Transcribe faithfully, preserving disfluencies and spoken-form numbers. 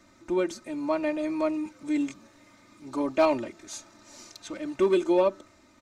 towards M one and M one will go down like this. So M two will go up